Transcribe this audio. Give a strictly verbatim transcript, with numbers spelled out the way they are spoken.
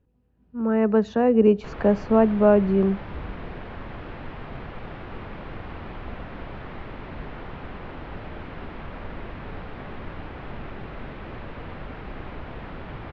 моя большая греческая свадьба один